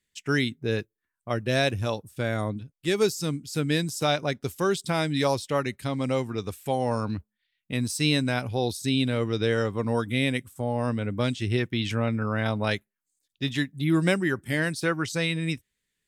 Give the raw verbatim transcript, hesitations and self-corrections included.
street that our dad helped found. Give us some some insight, like the first time y'all started coming over to the farm and seeing that whole scene over there of an organic farm and a bunch of hippies running around. Like, did your do you remember your parents ever saying anything?